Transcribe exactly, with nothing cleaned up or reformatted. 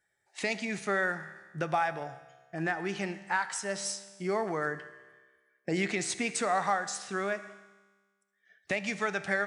Thank you for the Bible and that we can access your word, that you can speak to our hearts through it. Thank you for the parable.